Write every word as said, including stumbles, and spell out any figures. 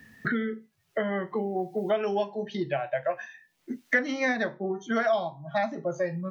คือเออกูกูก็รู้ว่ากูผิดอ่ะแต่ก็ก็นี่ไงเดี๋ยวกูช่วยออก ห้าสิบเปอร์เซ็นต์